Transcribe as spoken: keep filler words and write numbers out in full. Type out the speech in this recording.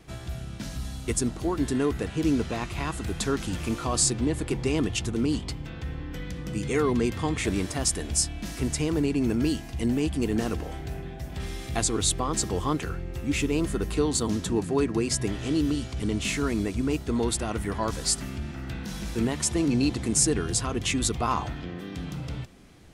It's important to note that hitting the back half of the turkey can cause significant damage to the meat. The arrow may puncture the intestines, contaminating the meat and making it inedible. As a responsible hunter, you should aim for the kill zone to avoid wasting any meat and ensuring that you make the most out of your harvest. The next thing you need to consider is how to choose a bow.